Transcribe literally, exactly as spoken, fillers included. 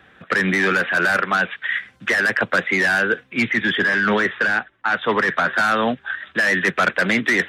prendido las alarmas, ya la capacidad institucional nuestra ha sobrepasado la del departamento y